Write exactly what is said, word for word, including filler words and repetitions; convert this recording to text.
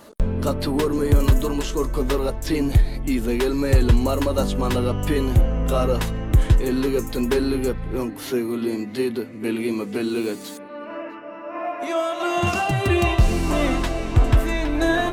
Katı görmeyeni durmuş korkudurga tin. İze gelmeyelim marmad açmanıga pin. Karat elli gepten belli gep. Ön sevgiliyim dedi belgime belli get.